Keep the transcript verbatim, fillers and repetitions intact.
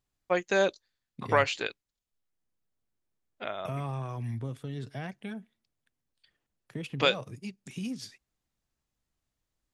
like that. Yeah. Crushed it. Um, Um, but for his actor, Christian but Bale, he, he's